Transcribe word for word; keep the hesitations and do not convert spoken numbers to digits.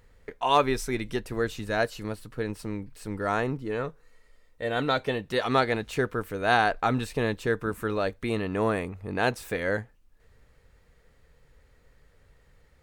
obviously to get to where she's at, she must have put in some, some grind, you know? And I'm not going to I'm not going to chirp her for that. I'm just going to chirp her for like being annoying, and that's fair.